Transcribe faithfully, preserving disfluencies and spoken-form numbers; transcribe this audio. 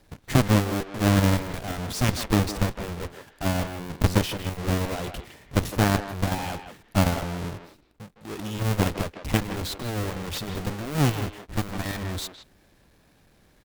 trouble learning, um, safe space type of um, positioning where like the fact that um, you like attend a school and receive a degree from a man who's